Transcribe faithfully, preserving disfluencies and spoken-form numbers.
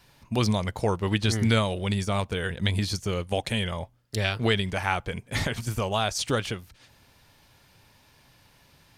wasn't on the court, but we just mm. know when he's out there. I mean, he's just a volcano yeah. waiting to happen. The last stretch of